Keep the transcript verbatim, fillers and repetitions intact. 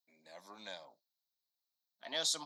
never know. I know some